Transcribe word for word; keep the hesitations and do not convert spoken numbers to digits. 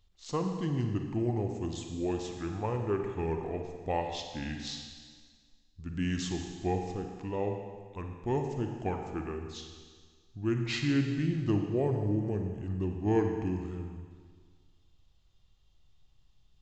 Something in the tone of his voice reminded her of past days. The days of perfect love and perfect confidence, when she had been the one woman in the world to him.